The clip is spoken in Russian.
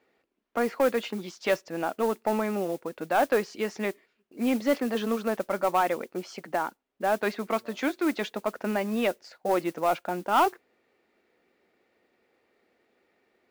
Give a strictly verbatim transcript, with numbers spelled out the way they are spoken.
происходит очень естественно. Ну вот по моему опыту, да, то есть если не обязательно даже нужно это проговаривать, не всегда, да, то есть вы просто чувствуете, что как-то на нет сходит ваш контакт,